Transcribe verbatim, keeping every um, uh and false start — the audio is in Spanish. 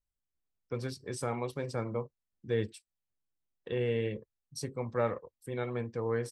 Entonces estábamos pensando, de hecho, eh, si comprar finalmente O S